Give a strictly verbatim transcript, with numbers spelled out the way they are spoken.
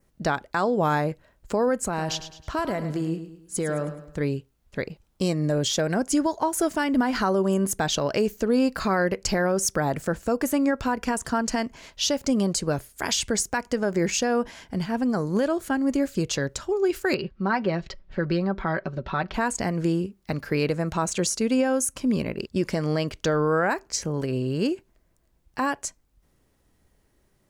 dot ly forward slash podenvy zero three three. In those show notes, you will also find my Halloween special, a three-card tarot spread for focusing your podcast content, shifting into a fresh perspective of your show, and having a little fun with your future, totally free. My gift for being a part of the Podcast Envy and Creative Imposter Studios community. You can link directly at